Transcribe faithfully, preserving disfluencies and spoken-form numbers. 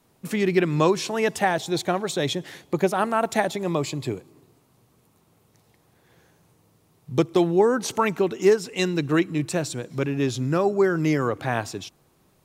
for you to get emotionally attached to this conversation because I'm not attaching emotion to it. But the word sprinkled is in the Greek New Testament, but it is nowhere near a passage